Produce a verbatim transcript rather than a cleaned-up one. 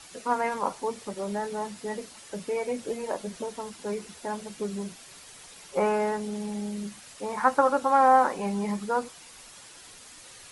طبعا دايما مقفول، فبقول لها ازيك بس هي ليه تقولي لأ بس هو كان كويس الكلام ده كله. آمم، يعني حاسة برضه طبعا يعني هزار